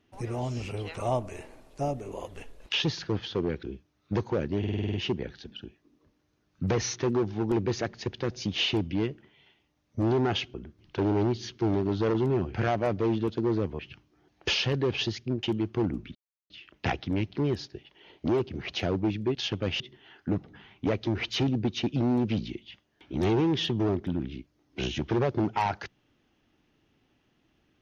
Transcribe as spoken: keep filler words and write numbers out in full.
I on żył, to by, to byłoby. Wszystko w sobie dokładnie siebie akceptuje. Bez tego w ogóle, bez akceptacji siebie nie masz, to nie ma nic wspólnego z zarozumiałością. Prawa wejść do tego zawodu. Przede wszystkim ciebie polubić. Takim, jakim jesteś. Nie jakim chciałbyś być, trzeba się, lub jakim chcieliby cię inni widzieć. I największy błąd ludzi w życiu prywatnym, akt